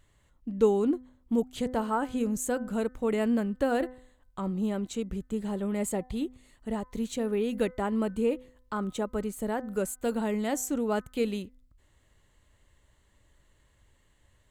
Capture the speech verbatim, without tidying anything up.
दोन मुख्यतः हिंसक घरफोड्यांनंतर, आम्ही आमची भीती घालवण्यासाठी रात्रीच्या वेळी गटांमध्ये आमच्या परिसरात गस्त घालण्यास सुरुवात केली.